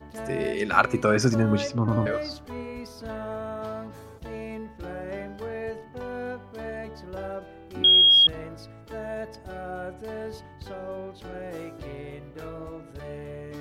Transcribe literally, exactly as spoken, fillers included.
este, el arte y todo eso, tienes muchísimos videos.